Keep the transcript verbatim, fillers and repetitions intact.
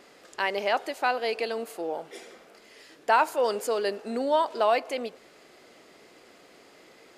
eine Härtefallregelung vor. Davon sollen nur Leute mit